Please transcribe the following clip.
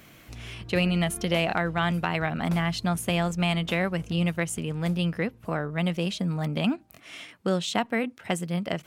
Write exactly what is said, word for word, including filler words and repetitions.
Joining us today are Ron Byram, a National Sales Manager with University Lending Group for Renovation Lending, Will Shepard, President of